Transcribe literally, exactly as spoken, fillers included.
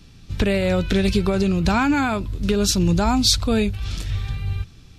Pre otprilike godinu dana bila sam u Danskoj.